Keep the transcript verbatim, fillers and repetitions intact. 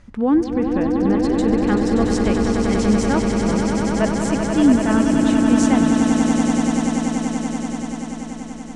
Dwan's referred the matter to the Council of State and himself that sixteen thousand should be sent.